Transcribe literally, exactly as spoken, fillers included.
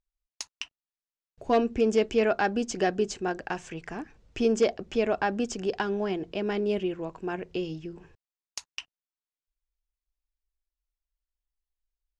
Kuom pinje piero abich gabich mag Afrika, pinje piero abich gi ang'wen ema nie riwruok mar A U.